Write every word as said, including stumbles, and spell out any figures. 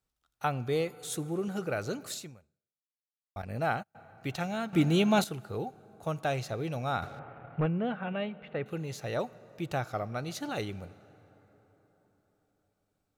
आं बे सुबुरुन होग्राजों खुसिमोन, मानोना बिथाङा बिनि मासुलखौ घन्टा हिसाबै नङा, मोन्नो हानाय फिथाइफोरनि सायाव बिथा खालामनानैसो लायोमोन।